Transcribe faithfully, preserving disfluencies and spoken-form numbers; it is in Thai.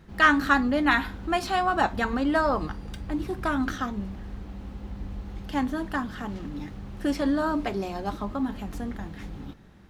กลางคันด้วยนะไม่ใช่ว่าแบบยังไม่เริ่มอ่ะอันนี้คือกลางคันแคนเซิลกลางคันอย่างเงี้ยคือฉันเริ่มไปแล้วแล้วเขาก็มาแคนเซิลกลางคันอย่างเงี้ย